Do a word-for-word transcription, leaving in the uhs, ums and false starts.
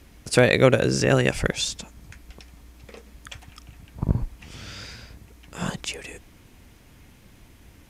That's right, I go to Azalea first. Ah, Geodude.